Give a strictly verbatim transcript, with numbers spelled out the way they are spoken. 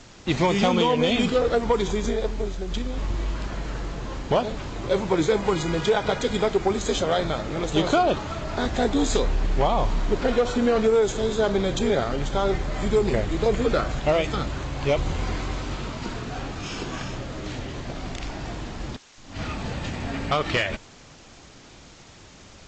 If you want to tell me your name. You everybody's everybody's Nigerian. What? Everybody's everybody's in Nigeria. I can take you down to police station right now. You understand? You could. I can do so. Wow. You can't just see me on the road and say I'm in Nigeria. You start video me. Okay. You don't do that. All right. Understand? Yep. Okay.